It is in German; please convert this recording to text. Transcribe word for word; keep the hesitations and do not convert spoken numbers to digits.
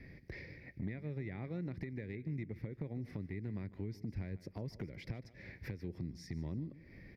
Mehrere Jahre nachdem der Regen die Bevölkerung von Dänemark größtenteils ausgelöscht hat, versuchen Simon